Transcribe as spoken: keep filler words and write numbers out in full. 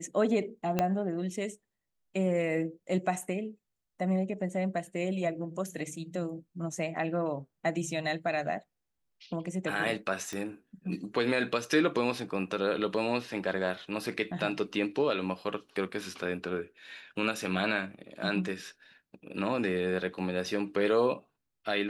Oye, hablando de dulces, eh, el pastel, también hay que pensar en pastel y algún postrecito, no sé, algo adicional para dar. ¿Cómo que se te Ah, ocurre? el pastel. Ujú. Pues mira, el pastel lo podemos encontrar, lo podemos encargar. No sé qué Ajá. tanto tiempo, a lo mejor creo que se está dentro de una semana eh, Ujú. antes, ¿no? De, de recomendación, pero ahí